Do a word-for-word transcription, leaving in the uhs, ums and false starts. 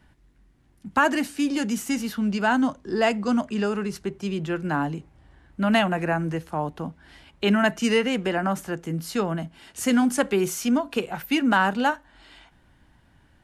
Padre e figlio distesi su un divano leggono i loro rispettivi giornali. Non è una grande foto e non attirerebbe la nostra attenzione se non sapessimo che a firmarla